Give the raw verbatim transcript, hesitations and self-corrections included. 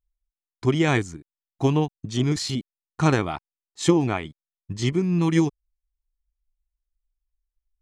とりあえずこの地主彼は生涯自分の領